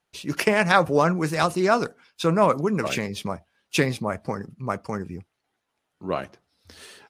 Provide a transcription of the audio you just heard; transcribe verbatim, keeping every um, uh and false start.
You can't have one without the other. So no, it wouldn't have right. changed my changed my point of, my point of view. Right.